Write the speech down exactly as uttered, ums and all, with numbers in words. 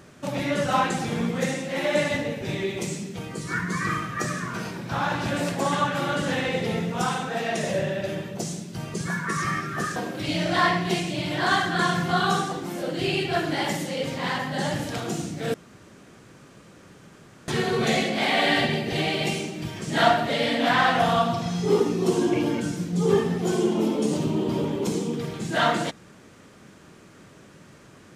Feels like doing anything. I just wanna lay in my bed. Don't feel like picking up my phone, so leave a message at the tone. Doing anything, nothing at all. Ooh, ooh, ooh, ooh, nothing.